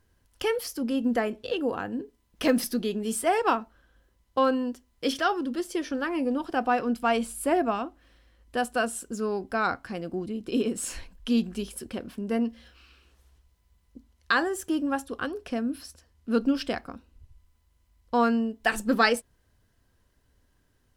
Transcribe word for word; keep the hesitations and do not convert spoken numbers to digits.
Kämpfst du gegen dein Ego an? Kämpfst du gegen dich selber? Und ich glaube, du bist hier schon lange genug dabei und weißt selber, dass das so gar keine gute Idee ist, gegen dich zu kämpfen. Denn alles, gegen was du ankämpfst, wird nur stärker. Und das beweist